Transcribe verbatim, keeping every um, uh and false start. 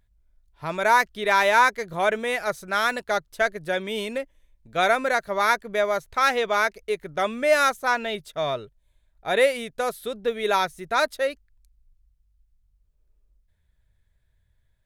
हमरा किरायाक घरमे स्नान कक्षक जमीन गरम रखबाक व्यवस्था हेबाक एकदमे आशा नहि छल, अरे ई तँ शुद्ध विलासिता छैक!